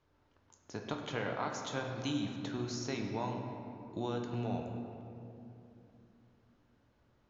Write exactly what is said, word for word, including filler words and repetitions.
The doctor asked her leave to say one word more.